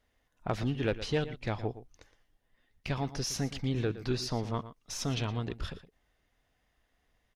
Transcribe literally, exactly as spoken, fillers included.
Avenue de la Pierre du Carreau, quarante-cinq mille deux cent vingt Saint-Germain-des-Prés